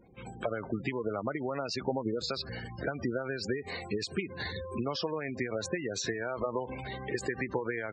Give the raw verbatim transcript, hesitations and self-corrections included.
para el cultivo de la marihuana, así como diversas cantidades de speed. No solo en Tierra Estella se ha dado este tipo de